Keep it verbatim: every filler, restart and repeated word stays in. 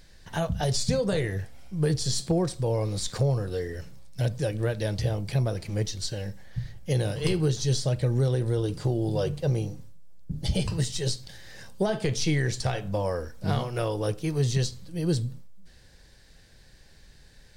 I, it's still there, but it's a sports bar on this corner there, like right downtown, kind of by the convention center. And uh, it was just like a really, really cool, like, I mean, it was just like a Cheers type bar. Mm-hmm. I don't know, like it was just, it was